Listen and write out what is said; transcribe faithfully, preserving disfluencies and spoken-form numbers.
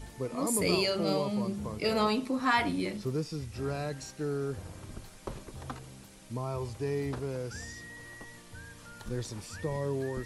But não I'm sei, eu não, eu não empurraria. So this is Dragster, Miles Davis. There's some Star Wars